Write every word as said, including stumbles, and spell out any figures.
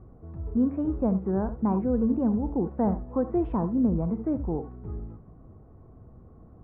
您可以选择买入 零点五 股份或最少一美元的碎股。